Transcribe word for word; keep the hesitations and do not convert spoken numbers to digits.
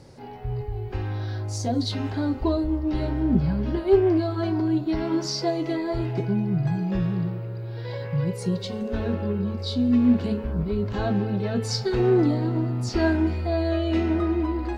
就算怕光陰由戀愛沒有世界定義，每次最愛護與尊敬，你怕沒有親友憎恨。